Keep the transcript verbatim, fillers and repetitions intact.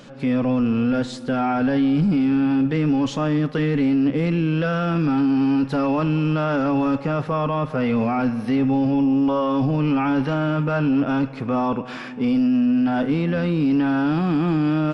لست عليهم بمسيطر إلا من تولى وكفر فيعذبه الله العذاب الأكبر إن إلينا